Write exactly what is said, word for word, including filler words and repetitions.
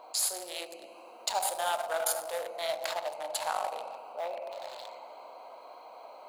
sleep, toughen up, rub some dirt in it kind of mentality, right?